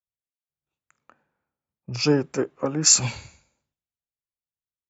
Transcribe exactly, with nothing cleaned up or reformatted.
джой ты алиса